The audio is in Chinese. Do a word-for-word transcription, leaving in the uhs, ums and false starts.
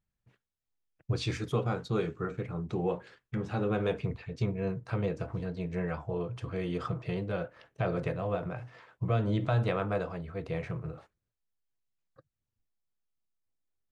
我其实做饭做的也不是非常多，因为它的外卖平台竞争，他们也在互相竞争，然后就会以很便宜的价格点到外卖。我不知道你一般点外卖的话，你会点什么呢？